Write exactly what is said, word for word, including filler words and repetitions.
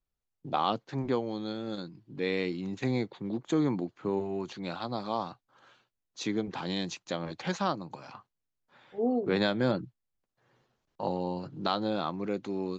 나 같은 경우는 내 인생의 궁극적인 목표 중에 하나가 지금 다니는 직장을 퇴사하는 거야. 오, 왜냐면, 어, 나는 아무래도